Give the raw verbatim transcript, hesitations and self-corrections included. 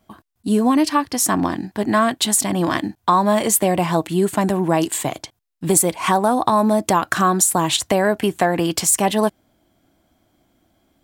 You want to talk to someone, but not just anyone. Alma is there to help you find the right fit. Visit hello alma dot com slash therapy thirty to schedule a